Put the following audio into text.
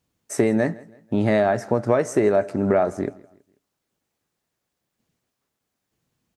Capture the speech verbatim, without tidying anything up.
Sei, né? Em reais, quanto vai ser lá aqui no Brasil?